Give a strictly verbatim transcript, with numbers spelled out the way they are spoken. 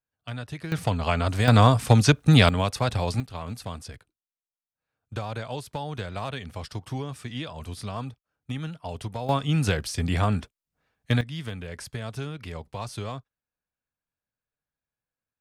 Ein Artikel von Reinhard Werner vom siebten Januar zweitausenddreiundzwanzig. Da der Ausbau der Ladeinfrastruktur für E-Autos lahmt, nehmen Autobauer ihn selbst in die Hand. Energiewende-Experte Georg Brasseur